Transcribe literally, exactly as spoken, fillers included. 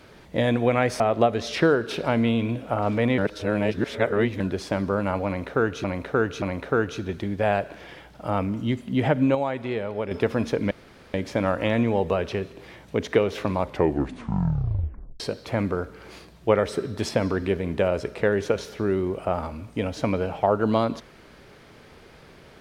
And when I say uh, love His church, I mean uh, many of us are in December, and I want to encourage you, and encourage you, and encourage you to do that. Um, you you have no idea what a difference it makes in our annual budget, which goes from October through September. What our December giving does, it carries us through, um, you know, some of the harder months.